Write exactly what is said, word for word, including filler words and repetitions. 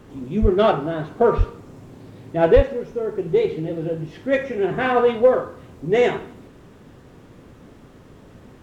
You were not a nice person. Now this was their condition. It was a description of how they were. Now,